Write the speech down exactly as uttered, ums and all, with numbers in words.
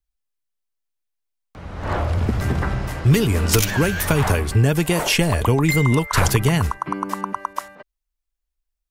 Millions of great photos never get shared or even looked at again.